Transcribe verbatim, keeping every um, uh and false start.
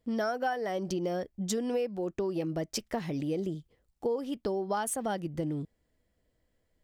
ನಾಗಾಲ್ಯಾಂಡಿನ ಜುನ್ವೆಬೋಟೋ ಎಂಬ ಚಿಕ್ಕ ಹಳ್ಳಿಯಲ್ಲಿ ಕೋಹಿತೋ ವಾಸವಾಗಿದ್ದನು.